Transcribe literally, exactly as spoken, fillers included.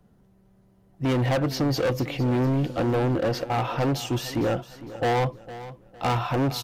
The inhabitants of the commune are known as "Arhantsusier" or "Arhantsusienses".